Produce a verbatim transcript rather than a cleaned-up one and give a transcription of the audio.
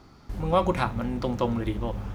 มึงว่ากูถามมันตรงๆเลยดีป่ะ